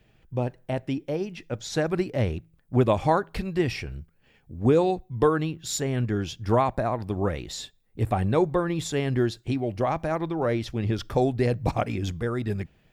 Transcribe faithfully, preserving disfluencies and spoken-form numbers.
But at the age of seventy-eight, with a heart condition, will Bernie Sanders drop out of the race? If I know Bernie Sanders, he will drop out of the race when his cold, dead body is buried in the...